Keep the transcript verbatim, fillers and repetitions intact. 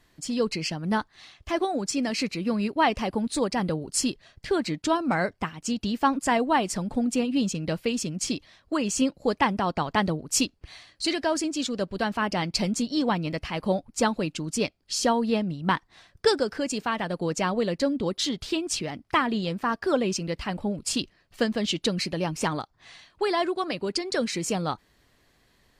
武器又指什么呢？太空武器呢是指用于外太空作战的武器，特指专门打击敌方在外层空间运行的飞行器、卫星或弹道导弹的武器。随着高新技术的不断发展，沉寂亿万年的太空将会逐渐硝烟弥漫。各个科技发达的国家为了争夺制天权，大力研发各类型的太空武器，纷纷是正式的亮相了。未来如果美国真正实现了